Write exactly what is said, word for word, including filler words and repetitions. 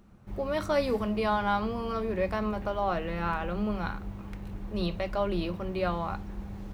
กูไม่เคยอยู่คนเดียวนะมึงเราอยู่ด้วยกันมาตลอดเลยอะแล้วมึงอะหนีไปเกาหลีคนเดียวอะ